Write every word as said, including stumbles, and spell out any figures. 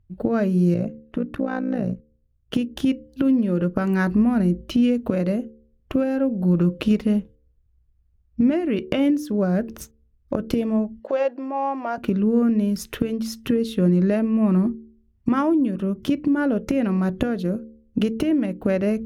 kwo iye tutwalle ki kit lunyodo pa ngat moni tye kwede twero gudo kite. Mary Ainsworth otimo kwed mo ma kilwongo ni Strange Situation i leb munu ma onyuto kit ma lutino matoco gitime kwede